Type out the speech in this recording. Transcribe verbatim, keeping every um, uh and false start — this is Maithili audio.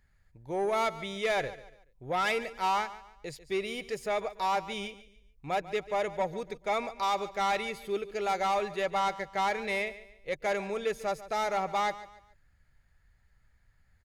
गोवा बीयर, वाइन आ स्पिरिटसभ आदि मद्य पर बहुत कम आबकारी शुल्क लगाओल जयबाक कारणेँ एकर मूल्य सस्ता रहबाक